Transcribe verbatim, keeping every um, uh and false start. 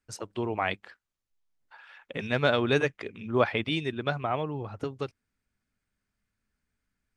حسب دوره معاك. انما اولادك الوحيدين اللي مهما عملوا هتفضل